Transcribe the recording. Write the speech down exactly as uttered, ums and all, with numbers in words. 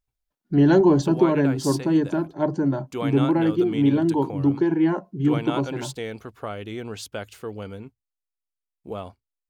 Milango estatuaren sortzailetzat hartzen da. Denborarekin Milango dukerria bihurtuko zela. Well,